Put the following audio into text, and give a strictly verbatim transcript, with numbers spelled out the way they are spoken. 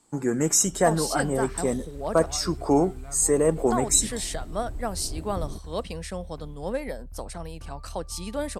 langue mexicano-américaine Pachuco célèbre au Mexique.